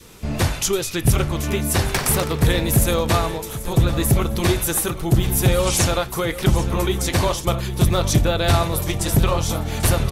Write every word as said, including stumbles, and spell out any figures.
Čuješ li cvrkot ptice? Sad okreni se ovamo, pogledaj smrt u lice, srp ubice je ošar, ako je krvoproliće košmar, to znači da realnost biće stroža. Zato